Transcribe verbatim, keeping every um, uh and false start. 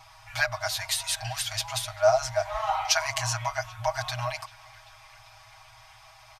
Treba ga su iskustvo iz prostog razloga. Čovjek je za Boga, bogat onoliko